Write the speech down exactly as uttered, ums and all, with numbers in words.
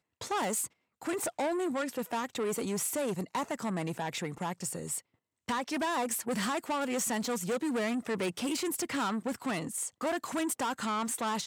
Plus, Quince only works with factories that use safe and ethical manufacturing practices. Pack your bags with high-quality essentials you'll be wearing for vacations to come with Quince. Go to quince.com slash